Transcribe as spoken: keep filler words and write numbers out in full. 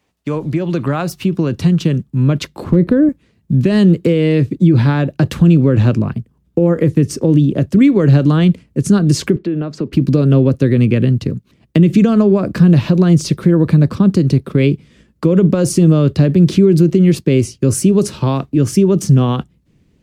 you'll be able to grasp people's attention much quicker than if you had a twenty word headline. Or if it's only a three word headline, it's not descriptive enough so people don't know what they're going to get into. And if you don't know what kind of headlines to create or what kind of content to create, go to BuzzSumo, type in keywords within your space. You'll see what's hot. You'll see what's not.